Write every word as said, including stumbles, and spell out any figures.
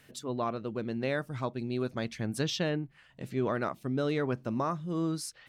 to a lot of the women there for helping me with my transition. If you are not familiar with the Mahus,